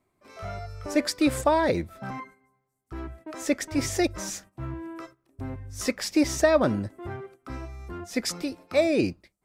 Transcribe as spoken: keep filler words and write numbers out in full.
sixty-five, sixty-six, sixty-seven, sixty-eight,